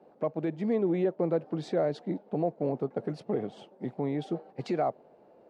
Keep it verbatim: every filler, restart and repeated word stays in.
para poder diminuir a quantidade de policiais que tomam conta daqueles presos e, com isso, retirar